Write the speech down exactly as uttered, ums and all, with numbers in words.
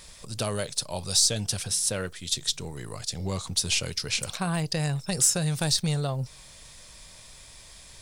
the director of the Centre for Therapeutic Story Writing. Welcome to the show, Tricia. Hi, Dale. Thanks for inviting me along.